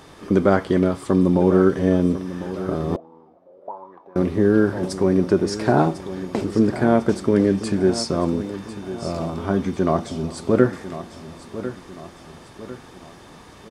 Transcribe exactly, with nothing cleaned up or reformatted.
the back E M F from the motor, and uh, down here it's going into this cap, and from the cap it's going into this um, uh, hydrogen oxygen splitter.